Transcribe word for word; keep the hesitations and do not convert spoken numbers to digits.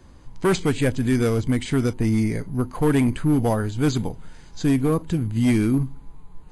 First, what you have to do though is make sure that the recording toolbar is visible. So you go up to View,